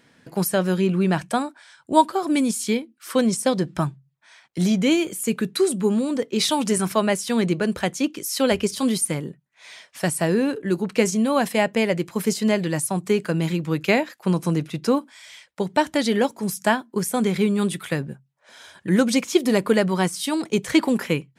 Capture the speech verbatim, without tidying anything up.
conserverie Louis Martin ou encore Ménissier, fournisseur de pain. L'idée, c'est que tout ce beau monde échange des informations et des bonnes pratiques sur la question du sel. Face à eux, le groupe Casino a fait appel à des professionnels de la santé comme Eric Brucker, qu'on entendait plus tôt, pour partager leurs constats au sein des réunions du club. L'objectif de la collaboration est très concret,